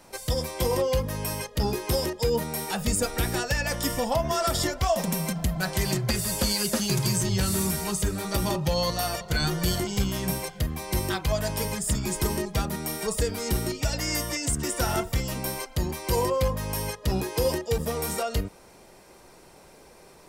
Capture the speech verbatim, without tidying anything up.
Oh, oh, oh, oh, oh. Avisa pra galera que forró moral chegou. Naquele tempo que eu tinha quinze anos, você não dava bola pra mim. Agora que eu cresci, estou mudado, você me olha e diz que está afim. Oh, oh, oh, oh, oh, vamos ali.